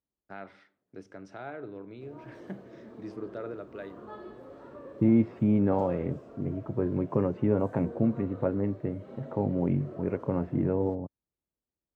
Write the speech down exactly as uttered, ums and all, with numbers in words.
Descansar, dormir, disfrutar de la playa. Sí, sí, no, eh, México pues muy conocido, ¿no? Cancún principalmente, es como muy, muy reconocido